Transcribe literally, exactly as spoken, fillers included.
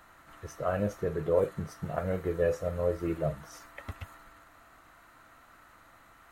Ist eines der bedeutendsten Angelgewässer Neuseelands.